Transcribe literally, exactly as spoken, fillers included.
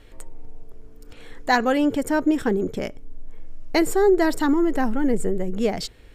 درباره این کتاب می‌خوانیم که انسان در تمام دوران زندگیش